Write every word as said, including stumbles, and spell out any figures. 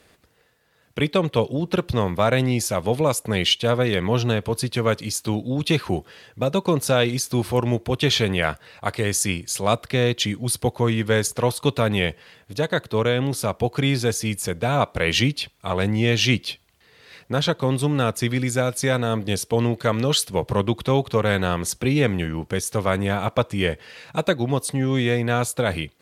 Pri tomto útrpnom varení sa vo vlastnej šťave je možné pociťovať istú útechu, ba dokonca aj istú formu potešenia, akési sladké či uspokojivé stroskotanie, vďaka ktorému sa po kríze síce dá prežiť, ale nie žiť. Naša konzumná civilizácia nám dnes ponúka množstvo produktov, ktoré nám spríjemňujú pestovania apatie a tak umocňujú jej nástrahy.